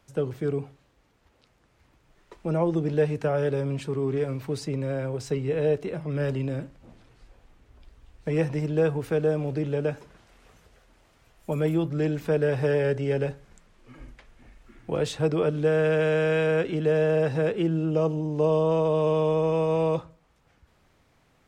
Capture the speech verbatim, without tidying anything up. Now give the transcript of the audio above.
نستغفره ونعوذ بالله تعالى من شرور أنفسنا وسيئات أعمالنا، من يهده الله فلا مضل له ومن يضلل فلا هادي له، وأشهد أن لا إله إلا الله